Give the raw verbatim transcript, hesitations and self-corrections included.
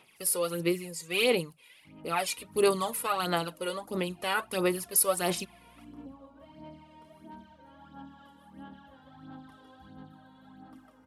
pessoas às vezes verem, eu acho que por eu não falar nada, por eu não comentar, talvez as pessoas achem